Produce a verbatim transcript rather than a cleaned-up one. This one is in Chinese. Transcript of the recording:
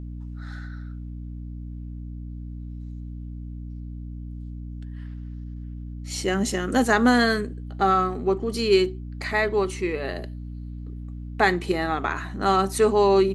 行行，那咱们，嗯、我估计开过去半天了吧？那最后一